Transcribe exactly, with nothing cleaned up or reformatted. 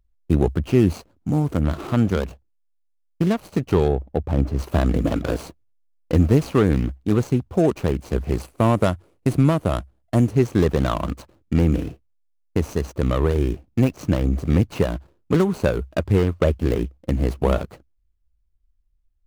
He will produce more than a hundred. He loves to draw or paint his family members. In this room, you will see portraits of his father, his mother, and his living aunt, Mimi. His sister Marie, nicknamed Mitya, will also appear regularly in his work.